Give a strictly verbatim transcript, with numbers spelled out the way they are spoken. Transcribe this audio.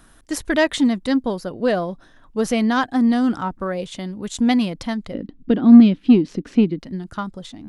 This production of dimples at will was a not unknown operation which many attempted, but only a few succeeded in accomplishing.